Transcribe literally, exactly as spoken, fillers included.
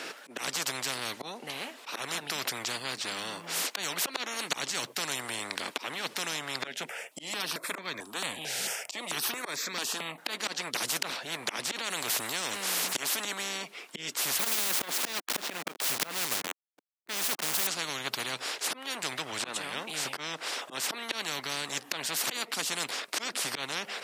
낮이 등장하고 네. 밤이, 밤이 또 등장하죠. 음. 여기서 말하는 낮이 어떤 의미인가, 밤이 어떤 의미인가를 좀 이해하실 필요가 있는데 네. 지금 예수님 말씀하신 때가 아직 낮이다. 이 낮이라는 것은요. 음. 예수님이 이 지상에서 사역하시는 그 기간을 말해요. 그래서 공생의 사역을 우리가 대략 삼 년 정도 보잖아요. 그렇죠. 예. 그래서 그 삼 년여간 이 땅에서 사역하시는 그 기간을